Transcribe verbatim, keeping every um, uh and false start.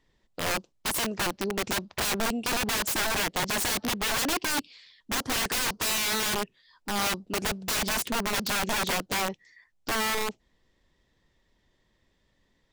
पसंद करती हूँ, मतलब ट्रैवलिंग के लिए बहुत सही रहता है। जैसे आपने बोला ना कि बहुत हल्का होता है और आ, मतलब डाइजेस्ट भी बहुत जल्दी हो जाता है, तो